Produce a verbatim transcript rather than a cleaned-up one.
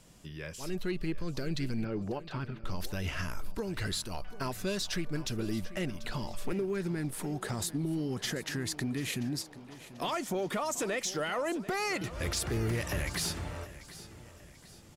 Yes. One in three people don't even know what type of cough they have. BronchoStop, our first treatment to relieve any cough. When the weathermen forecast more treacherous conditions, I forecast an extra hour in bed! Xperia X.